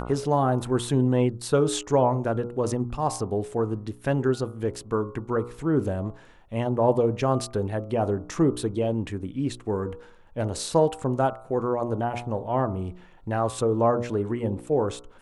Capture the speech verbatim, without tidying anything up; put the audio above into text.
His lines were soon made so strong that it was impossible for the defenders of Vicksburg to break through them, and although Johnston had gathered troops again to the eastward, an assault from that quarter on the National army, now so largely reinforced,